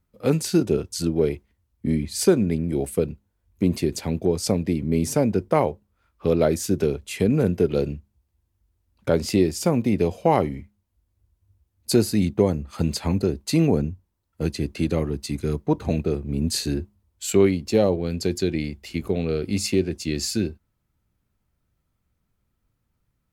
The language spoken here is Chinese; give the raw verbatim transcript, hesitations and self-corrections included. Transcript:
恩赐的滋味与圣灵有份，并且尝过上帝美善的道和来世的全能的人。感谢上帝的话语。这是一段很长的经文，而且提到了几个不同的名词，所以加尔文在这里提供了一些的解释。